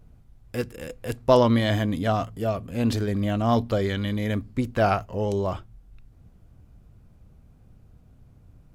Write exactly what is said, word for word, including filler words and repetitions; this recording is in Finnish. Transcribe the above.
että et palomiehen ja, ja ensilinjan auttajien, niin niiden pitää olla